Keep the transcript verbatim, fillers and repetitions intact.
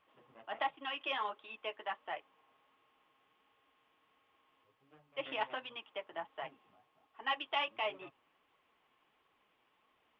私の意見を聞いてください。ぜひ遊びに来てください。花火大会に